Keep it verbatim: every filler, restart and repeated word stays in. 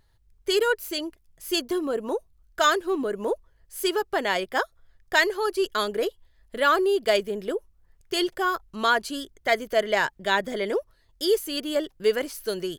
తిరోథ్ సింగ్, సిద్ధూ ముర్ము, కాన్హూ ముర్ము, శివప్ప నాయక, కన్హోజీ ఆంగ్రే, రాణీ గైదిన్ల్యూ, తిల్కా మాఝీ తదితరుల గాథలను ఈ సీరియల్ వివరిస్తుంది.